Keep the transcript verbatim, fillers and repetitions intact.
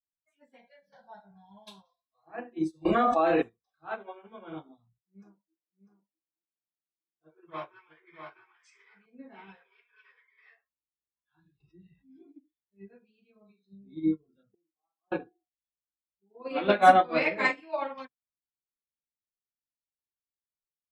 நீ சொன்னா பாரு கார் வாங்கணுமா வேணாமா? நல்ல காரா பாரு.